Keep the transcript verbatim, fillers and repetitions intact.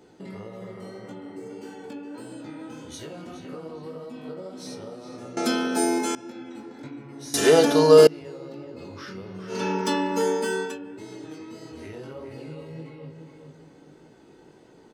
Светлая душа, вера в ней.